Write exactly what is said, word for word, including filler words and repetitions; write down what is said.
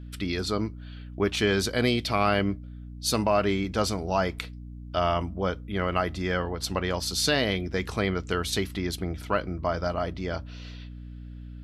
leftyism, which is any time somebody doesn't like um, what, you know, an idea or what somebody else is saying, they claim that their safety is being threatened by that idea.